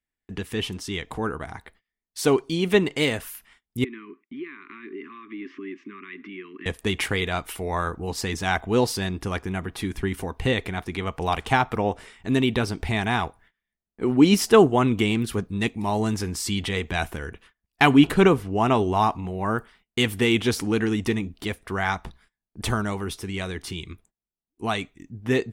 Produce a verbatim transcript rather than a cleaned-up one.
deficiency at quarterback. So even if, you know, yeah, obviously it's not ideal if they trade up for, we'll say, Zach Wilson to like the number two, three, four pick and have to give up a lot of capital, and then he doesn't pan out. We still won games with Nick Mullins and C J Beathard, and we could have won a lot more if they just literally didn't gift wrap turnovers to the other team. Like, the,